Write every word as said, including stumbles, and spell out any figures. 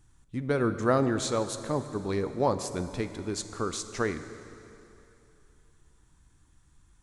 You'd better drown yourselves comfortably at once than take to this cursed trade.